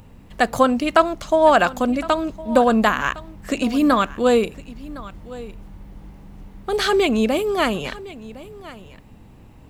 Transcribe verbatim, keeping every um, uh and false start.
แต่คนที่ต้องโทษอ่ะคนที่ต้องโดนด่าคืออีพี่น็อตเว้ยมันทำอย่างนี้ได้ไงอ่ะ